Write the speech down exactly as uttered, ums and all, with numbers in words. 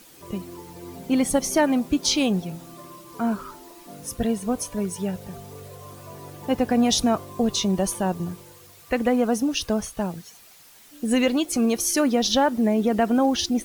или с овсяным печеньем. Ах, с производства изъято. Это, конечно, очень досадно. Тогда я возьму, что осталось. Заверните мне все, я жадная, я давно уж не